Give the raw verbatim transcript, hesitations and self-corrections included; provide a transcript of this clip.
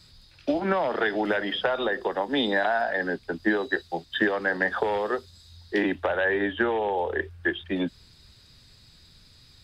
Uno, regularizar la economía en el sentido que funcione mejor, y para ello, este, sin